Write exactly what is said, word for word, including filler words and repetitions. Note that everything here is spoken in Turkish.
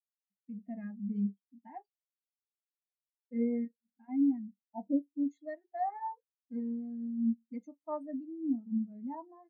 Bir terazi değiştiler. Ee, aynen. Ateş burçları da e, ya çok fazla bilmiyorum böyle ama